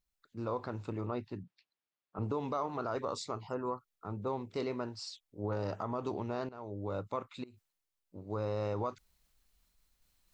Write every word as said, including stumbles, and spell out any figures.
اللي هو كان في اليونايتد. عندهم بقى هم لعيبة أصلا حلوة، عندهم تيليمانس وأمادو أونانا وباركلي ووات